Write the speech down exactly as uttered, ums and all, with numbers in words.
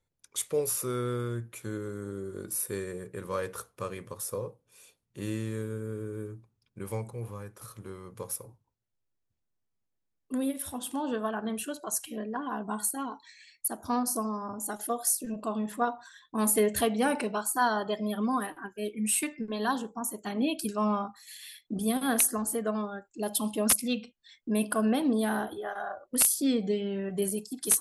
Je pense euh, que c'est, elle va être Paris-Barça et euh, le vainqueur va être le Barça. Oui, franchement, je vois la même chose parce que là, Barça, ça prend son, sa force encore une fois. On sait très bien que Barça, dernièrement, avait une chute, mais là, je pense cette année qu'ils vont bien se lancer dans la Champions League. Mais quand même, il y a, il y a aussi des, des équipes qui sont